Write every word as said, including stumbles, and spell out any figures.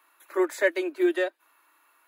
Fruit setting थयुं छे।